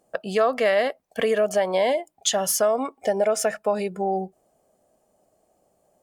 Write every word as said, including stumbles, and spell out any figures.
joge prirodzene časom ten rozsah pohybu